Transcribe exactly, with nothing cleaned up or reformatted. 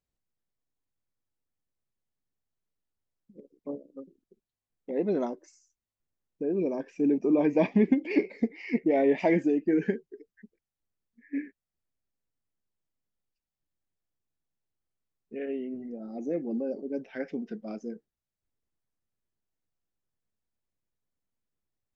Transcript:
تقريبا العكس. تقريبا العكس اللي بتقول له عايز اعمل. يعني حاجه زي كده. يعني عذاب والله بجد، حاجاتهم بتبقى عذاب.